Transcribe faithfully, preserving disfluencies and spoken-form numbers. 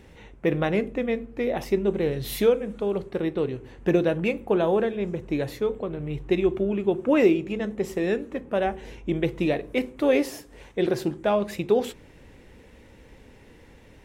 permanentemente haciendo prevención en todos los territorios, pero también colabora en la investigación cuando el Ministerio Público puede y tiene antecedentes para investigar. Esto es el resultado exitoso